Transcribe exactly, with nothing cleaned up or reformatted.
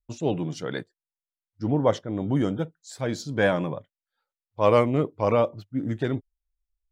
olduğunu söyledi. Cumhurbaşkanının bu yönde sayısız beyanı var. Paranı, para, ülkenin